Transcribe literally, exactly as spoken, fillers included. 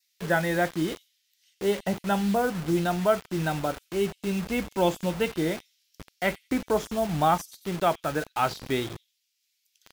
জানিয়ে রাখি এই এক নাম্বার দুই নাম্বার তিন নাম্বার এই তিনটি প্রশ্ন থেকে একটি প্রশ্ন মাস্ট কিন্তু আপনাদের আসবেই।